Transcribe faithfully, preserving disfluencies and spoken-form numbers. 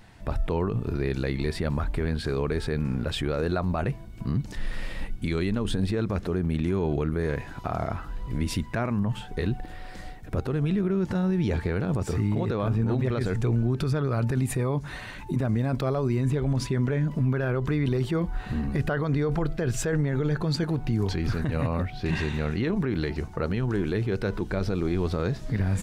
pastor de la iglesia Más que Vencedores en la ciudad de Lambaré. ¿Mm? Y hoy, en ausencia del pastor Emilio, vuelve a visitarnos él. El pastor Emilio creo que está de viaje, ¿verdad, pastor? Sí, ¿cómo te va? Un, un placer. Un gusto saludarte, Eliseo, y también a toda la audiencia, como siempre. Un verdadero privilegio mm. estar contigo por tercer miércoles consecutivo. Sí, señor, sí, señor. Y es un privilegio. Para mí es un privilegio. Esta es tu casa, Luis, vos sabés. Gracias.